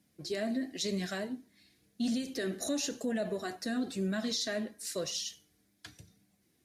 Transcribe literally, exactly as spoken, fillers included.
mondiale générale, il est un proche collaborateur du maréchal Foch.